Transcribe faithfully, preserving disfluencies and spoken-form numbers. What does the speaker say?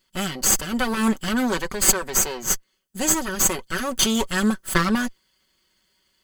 and standalone analytical services. Visit us at L G M Pharma.